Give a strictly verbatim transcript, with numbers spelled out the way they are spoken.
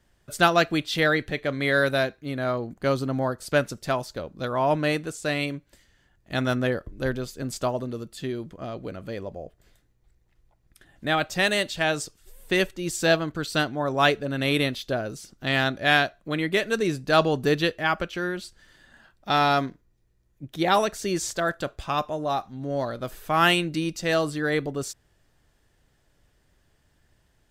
It's not like we cherry pick a mirror that, you know, goes in a more expensive telescope. They're all made the same, and then they're they're just installed into the tube uh, when available. Now, a ten inch has fifty-seven percent more light than an eight inch does, and at when you're getting to these double-digit apertures, um, galaxies start to pop a lot more. The fine details you're able to see